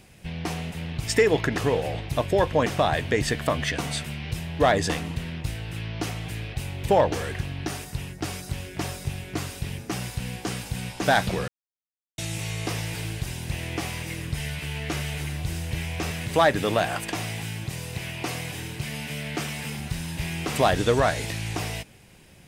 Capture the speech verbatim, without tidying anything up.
Stable control of four point five basic functions. Rising, forward, backward, fly to the left, fly to the right,